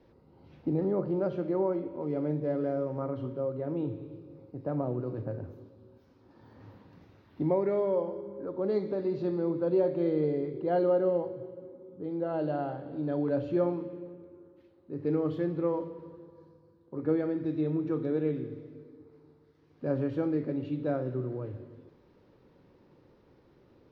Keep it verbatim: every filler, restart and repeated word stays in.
Y en el mismo gimnasio que voy, obviamente a él le ha dado más resultado que a mí, está Mauro, que está acá. Y Mauro lo conecta y le dice, me gustaría que, que Álvaro venga a la inauguración de este nuevo centro, porque obviamente tiene mucho que ver el, la Asociación de Canillitas del Uruguay.